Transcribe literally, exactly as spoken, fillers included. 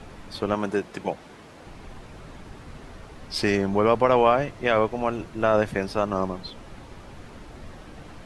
Solamente tipo, si vuelvo a Paraguay y hago como el- la defensa nada más.